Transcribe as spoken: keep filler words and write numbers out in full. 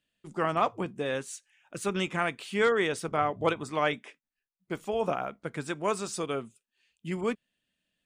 who've grown up with this are suddenly kind of curious about what it was like before that, because it was a sort of, you would